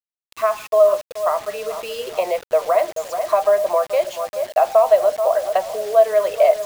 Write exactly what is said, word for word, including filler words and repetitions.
cash flow of the property would be, and if the rents cover the mortgage, that's all they look for. That's literally it.